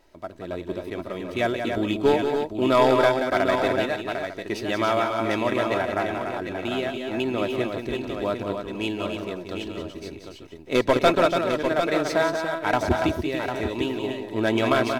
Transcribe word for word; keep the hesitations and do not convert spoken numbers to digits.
parte de la Diputación Provincial, y publicó una obra para la eternidad que se llamaba Memorias de la Radio de Almería, mil novecientos treinta y cuatro a mil novecientos setenta y siete. Eh, por tanto, la Asociación de la Prensa hará justicia este domingo, un año más,